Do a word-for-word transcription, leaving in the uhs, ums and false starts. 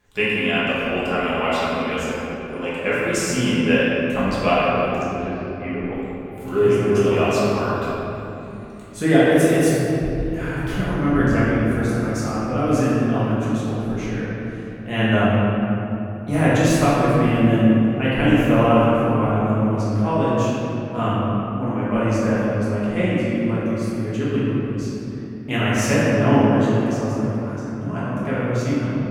Thinking that the whole time I watched that movie, I was like like, every scene that comes by, like, is just beautiful. Really, really awesome art. So yeah, it's, it's, I can't remember exactly the first time I saw it, but I was in elementary school for sure. And, um, yeah, it just stuck with me, and then I kind of fell out of it for a while. And when I was in college, um, one of my buddies' dad was like, hey, do you like these Studio Ghibli movies? And I said no originally, because I was like, I was like, no, I don't think I've ever seen them.